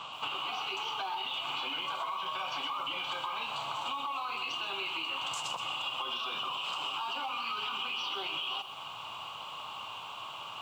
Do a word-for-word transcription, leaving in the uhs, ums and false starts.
You speak Spanish? Señorita, ¿conoce usted al señor? ¿Viene usted con él? Nunca lo he visto en mi vida. Why'd you say so? I told him we were complete strangers.